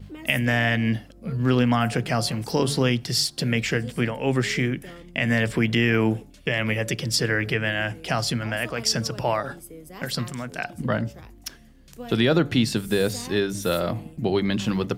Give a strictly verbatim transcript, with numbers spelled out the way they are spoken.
and then really monitor calcium closely to to make sure we don't overshoot. And then if we do, then we have to consider giving a calcium mimetic like Sensipar or something like that. Right. So the other piece of this is uh, what we mentioned with the